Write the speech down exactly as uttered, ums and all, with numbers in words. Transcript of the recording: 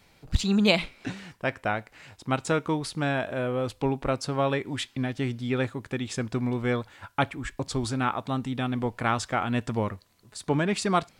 Upřímně. Tak, tak. S Marcelkou jsme e, spolupracovali už i na těch dílech, o kterých jsem tu mluvil, ať už Odsouzená Atlantida nebo Kráska a netvor. Vzpomeneš si, Mar-